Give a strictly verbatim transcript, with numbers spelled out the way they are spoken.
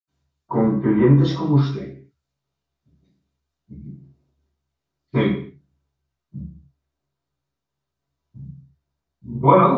Con clientes como usted. Sí. Bueno,